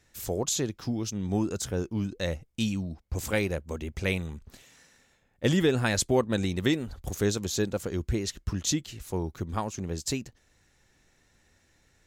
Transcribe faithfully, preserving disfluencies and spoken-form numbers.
fortsætte kursen mod at træde ud af E U på fredag, hvor det er planen. Alligevel har jeg spurgt Marlene Wind, professor ved Center for Europæisk Politik fra Københavns Universitet.